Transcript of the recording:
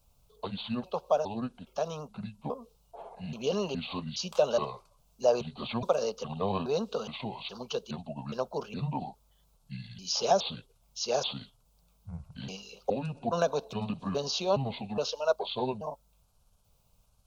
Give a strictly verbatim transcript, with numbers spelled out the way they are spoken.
Hay ciertos paradores que están inscritos y bien le solicitan la, la habilitación para determinado evento. Eso hace mucho tiempo que viene ocurriendo y, y se hace, se hace. Eh, Hoy por una cuestión de prevención, nosotros la semana pasada no